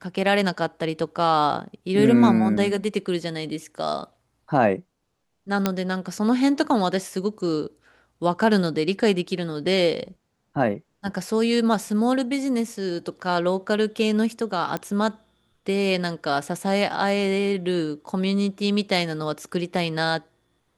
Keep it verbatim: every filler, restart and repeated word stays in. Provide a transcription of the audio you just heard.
かけられなかったりとか、いうーろいろまあ問題がん。出てくるじゃないですか。はい。なのでなんかその辺とかも私すごくわかるので、理解できるので、はい。なんかそういうまあスモールビジネスとかローカル系の人が集まってなんか支え合えるコミュニティみたいなのは作りたいなっ